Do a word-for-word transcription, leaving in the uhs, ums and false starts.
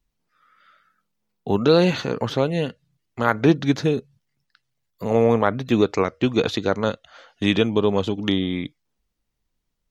Udah ya, masalahnya Madrid gitu. Ngomongin Madrid juga telat juga sih, karena Zidane baru masuk di